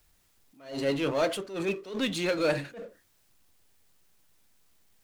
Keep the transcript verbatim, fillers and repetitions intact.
Mas Red Hot eu tô ouvindo todo dia agora.